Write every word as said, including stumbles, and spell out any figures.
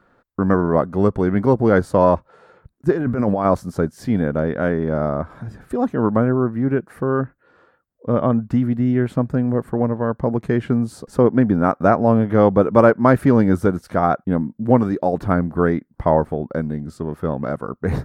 remember about Gallipoli. I mean, Gallipoli I saw, it had been a while since I'd seen it. I I, uh, I feel like I might have reviewed it for uh, on D V D or something for one of our publications. So maybe not that long ago, but but I, my feeling is that it's got, you know, one of the all-time great, powerful endings of a film ever.